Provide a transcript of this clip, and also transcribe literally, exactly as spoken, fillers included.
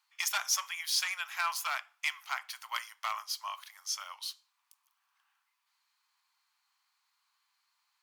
Is that something you've seen, and how's that impacted the way you balance marketing and sales?